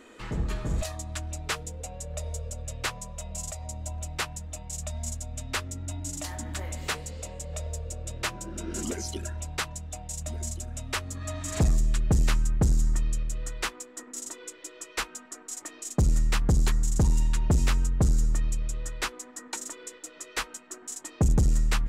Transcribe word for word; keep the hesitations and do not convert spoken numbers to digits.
Lester.